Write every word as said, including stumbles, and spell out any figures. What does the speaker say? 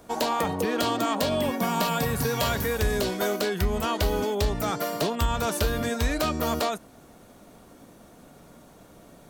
Tirando a roupa, aí cê vai querer o meu beijo na boca. Do nada cê me liga pra fazer